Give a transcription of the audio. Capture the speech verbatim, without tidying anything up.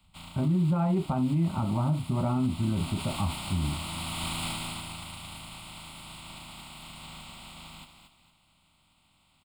أمس زاي پننہِ اغواہس دوران زٕ لڑکہٕ تہٕ اکھ کوٗر